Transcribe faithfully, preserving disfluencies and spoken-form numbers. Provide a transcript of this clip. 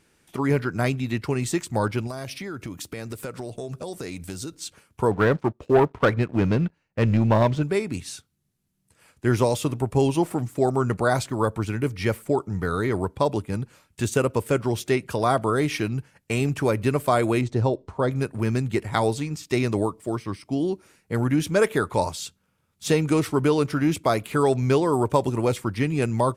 three hundred ninety to twenty-six margin last year to expand the federal home health aid visits program for poor pregnant women and new moms and babies. There's also the proposal from former Nebraska Representative Jeff Fortenberry, a Republican, to set up a federal-state collaboration aimed to identify ways to help pregnant women get housing, stay in the workforce or school, and reduce Medicare costs. Same goes for a bill introduced by Carol Miller, a Republican of West Virginia, and Mark